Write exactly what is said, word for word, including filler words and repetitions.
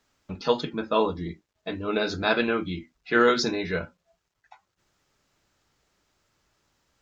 In Celtic mythology and known as Mabinogi, heroes in Asia.